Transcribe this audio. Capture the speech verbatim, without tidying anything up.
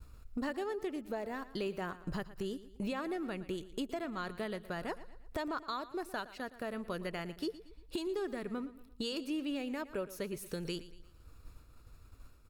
భగవంతుడి ద్వారా లేదా భక్తి, ధ్యానం వంటి ఇతర మార్గాల ద్వారా తమ ఆత్మ సాక్షాత్కారం పొందడానికి హిందూ ధర్మం ఏ జీవి అయినా ప్రోత్సహిస్తుంది.